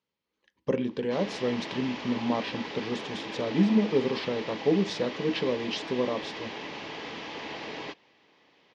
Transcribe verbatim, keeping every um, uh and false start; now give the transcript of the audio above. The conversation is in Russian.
Пролетариат своим стремительным маршем к торжеству социализма разрушает оковы всякого человеческого рабства.